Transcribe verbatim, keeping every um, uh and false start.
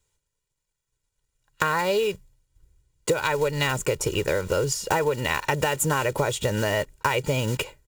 I, do, I wouldn't ask it to either of those. I wouldn't, that's not a question that I think